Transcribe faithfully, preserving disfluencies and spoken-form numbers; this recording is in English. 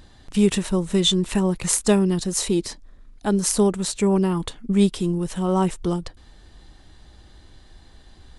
Beautiful vision fell like a stone at his feet, and the sword was drawn out, reeking with her lifeblood.